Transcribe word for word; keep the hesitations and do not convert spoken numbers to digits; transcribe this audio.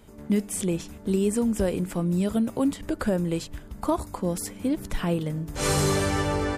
Nützlich, Lesung soll informieren und bekömmlich, Kochkurs hilft heilen.